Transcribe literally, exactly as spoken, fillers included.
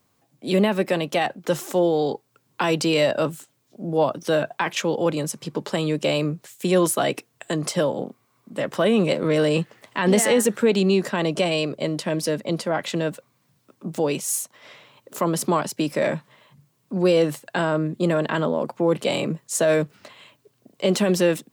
you're never going to get the full idea of what the actual audience of people playing your game feels like until they're playing it, really. And this yeah. is a pretty new kind of game in terms of interaction of voice from a smart speaker with, um, you know, an analog board game. So in terms of